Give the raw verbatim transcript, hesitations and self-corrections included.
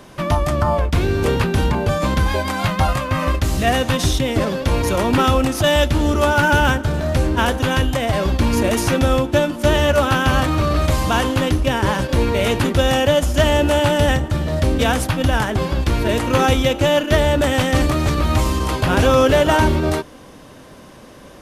ለብሼው ሶማውን ጸጉሯን አድራለው ሰስመው ከንፈሯን ባለጋ ቤቱ በረዘመ ያስብላል ፍቅሯ የከረመ ማሮለላ